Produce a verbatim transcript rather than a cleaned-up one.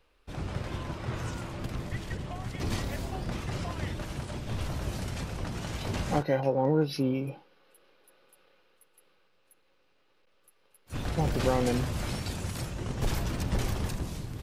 Okay, hold on, where's the... I want the Ronin.